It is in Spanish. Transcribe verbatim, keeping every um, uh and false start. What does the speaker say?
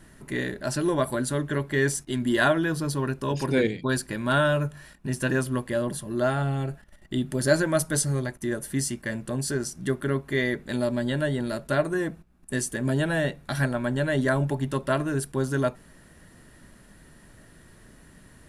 Que hacerlo bajo el sol creo que es inviable, o sea, sobre todo porque te Sí, puedes quemar, necesitarías bloqueador solar y pues se hace más pesada la actividad física. Entonces, yo creo que en la mañana y en la tarde, este, mañana, ajá, en la mañana y ya un poquito tarde después de la